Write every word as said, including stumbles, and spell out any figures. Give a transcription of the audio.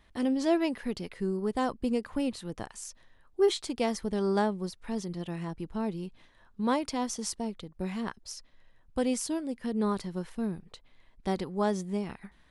an observing critic who, without being acquainted with us, wished to guess whether love was present at our happy party, might have suspected, perhaps, but he certainly could not have affirmed, that it was there.